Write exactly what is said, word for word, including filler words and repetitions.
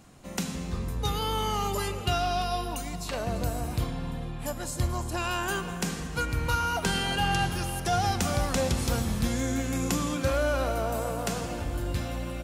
More we know each other, every single time, the more that I discover it's a new